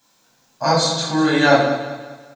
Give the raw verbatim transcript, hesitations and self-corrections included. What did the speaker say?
阿斯图瑞亚。